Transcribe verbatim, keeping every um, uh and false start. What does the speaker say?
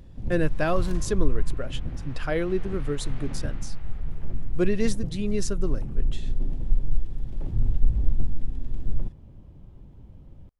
and a thousand similar expressions, entirely the reverse of good sense. But it is the genius of the language.